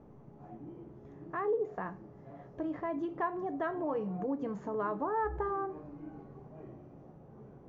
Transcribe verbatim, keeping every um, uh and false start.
Алиса, приходи ко мне домой, будем салавата.